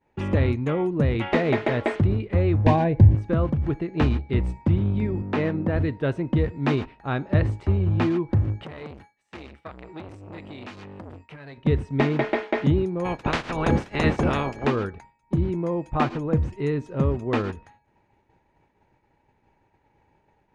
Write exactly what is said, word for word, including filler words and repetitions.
Stay, no lay, day, that's D A Y, spelled with an E. It's D U M that it doesn't get me. I'm S T U K C, fucking Lee Snicky, kinda gets me. Emo-apocalypse is a word. Emo-apocalypse is a word.